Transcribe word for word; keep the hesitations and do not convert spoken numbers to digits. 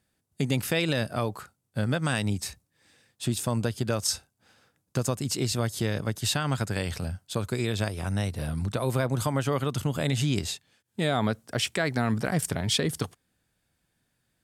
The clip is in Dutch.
Ik denk velen ook uh, met mij niet. Zoiets van dat je dat... dat dat iets is wat je, wat je samen gaat regelen. Zoals ik al eerder zei, ja nee, de, moet de overheid moet gewoon maar zorgen dat er genoeg energie is. Ja, maar als je kijkt naar een bedrijventerrein, zeventig